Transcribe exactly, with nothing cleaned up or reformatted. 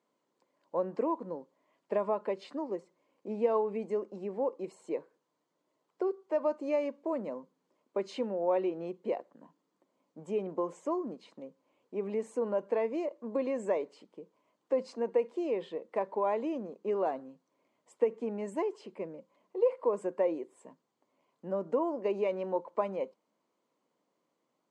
Он дрогнул, трава качнулась, и я увидел его и всех. Тут-то вот я и понял, почему у оленей пятна. День был солнечный, и в лесу на траве были зайчики, точно такие же, как у оленей и ланей. С такими зайчиками легко затаиться. Но долго я не мог понять,